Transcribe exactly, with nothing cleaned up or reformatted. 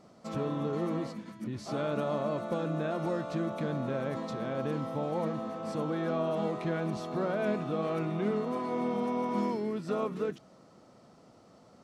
to lose. He set up a network to connect and inform, so we all can spread the news of the